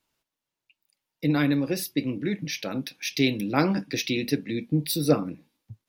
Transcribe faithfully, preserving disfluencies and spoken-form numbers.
In einem rispigen Blütenstand stehen lang gestielte Blüten zusammen.